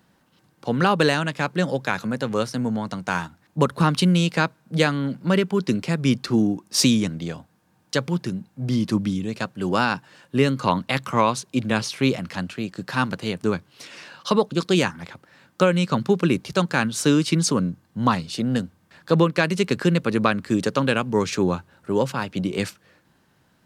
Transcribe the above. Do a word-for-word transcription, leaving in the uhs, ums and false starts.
ผมเล่าไปแล้วนะครับเรื่องโอกาสของ Metaverse ในมุมมองต่างๆบทความชิ้นนี้ครับยังไม่ได้พูดถึงแค่ บี ทู ซี อย่างเดียวจะพูดถึง บี ทู บี ด้วยครับหรือว่าเรื่องของ across industry and country คือข้ามประเทศด้วยเขาบอกยกตัวอย่างนะครับกรณีของผู้ผลิตที่ต้องการซื้อชิ้นส่วนใหม่ชิ้นหนึ่งกระบวนการที่จะเกิดขึ้นในปัจจุบันคือจะต้องได้รับโบรชัวร์หรือว่าไฟล์ พี ดี เอฟ